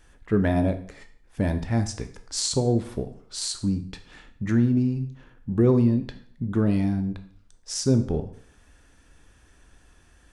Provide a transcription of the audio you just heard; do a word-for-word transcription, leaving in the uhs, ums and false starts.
Dramatic, fantastic, soulful, sweet, dreamy, brilliant, grand, simple.